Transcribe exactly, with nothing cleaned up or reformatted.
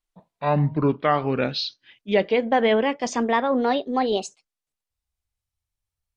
amb Protàgores. I aquest va veure que semblava un noi molt llest.